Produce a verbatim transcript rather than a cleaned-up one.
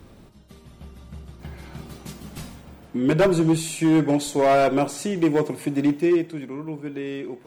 Mesdames et messieurs, bonsoir. Merci de votre fidélité et toujours renouvelée au